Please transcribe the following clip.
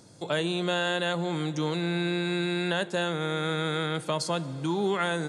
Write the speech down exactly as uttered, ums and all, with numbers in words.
أيمانهم جنة فصدوا عن